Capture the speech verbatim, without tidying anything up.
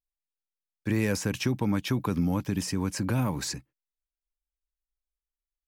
Priėjęs arčiau pamačiau, kad moteris jau atsigavusi.